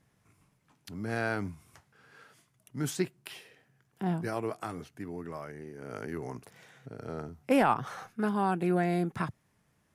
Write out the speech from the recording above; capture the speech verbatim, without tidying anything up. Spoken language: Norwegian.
med musikk. Ja. Det har du alltid vært glad i, uh, Jorunn. Uh. Ja, vi har det jo en papp